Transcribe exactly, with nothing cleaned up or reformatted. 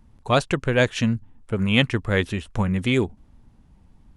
Cost of production from the enterpriser's point of view.